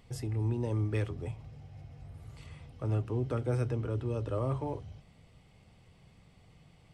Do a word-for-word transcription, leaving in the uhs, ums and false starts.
Se ilumina en verde. Cuando el producto alcanza temperatura de trabajo,